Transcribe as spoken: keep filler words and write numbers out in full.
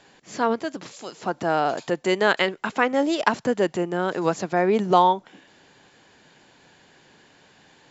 So I wanted the food for the the dinner, and uh, finally after the dinner, it was a very long